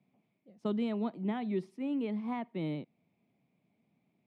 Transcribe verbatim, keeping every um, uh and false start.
So then one, now you're seeing it happen